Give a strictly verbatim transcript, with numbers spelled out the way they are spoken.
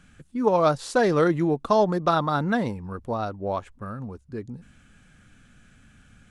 "If you are a sailor, you will call me by my name," replied Washburn with dignity.